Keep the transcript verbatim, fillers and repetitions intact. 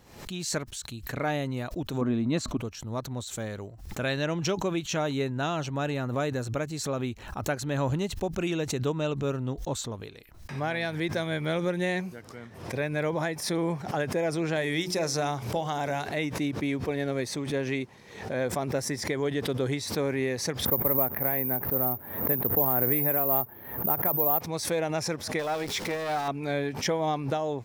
Srbskí krajania utvorili neskutočnú atmosféru. Trénerom Djokoviča je náš Marian Vajda z Bratislavy a tak sme ho hneď po prílete do Melbourneu oslovili. Marian, vítame v Melbourne. Ďakujem. Tréner obhajcu, ale teraz už aj víťaza pohára á té pé, úplne novej súťaži. E, fantastické, vôjde to do histórie. Srbsko prvá krajina, ktorá tento pohár vyhrala. Aká bola atmosféra na srbskej lavičke a čo vám dal